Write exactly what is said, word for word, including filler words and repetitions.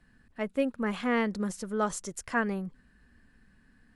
I think my hand must have lost its cunning.